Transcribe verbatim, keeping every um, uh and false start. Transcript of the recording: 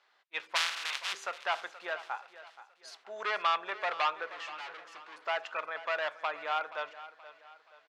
इरफान ने ही सत्यापित किया था। इस पूरे मामले पर बांग्लादेशी नागरिक से पूछताछ करने पर एफ आई आर दर्ज